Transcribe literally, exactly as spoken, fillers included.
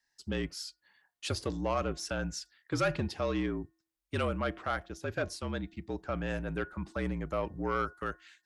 makes just a lot of sense, because I can tell you, you know, in my practice, I've had so many people come in and they're complaining about work, or